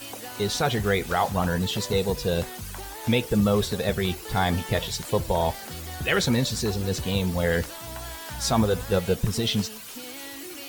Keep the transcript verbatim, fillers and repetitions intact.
is such a great route runner and is just able to make the most of every time he catches the football. There were some instances in this game where some of the, the, the positions